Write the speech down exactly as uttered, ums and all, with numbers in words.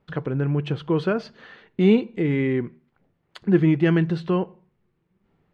que aprender muchas cosas y eh, definitivamente esto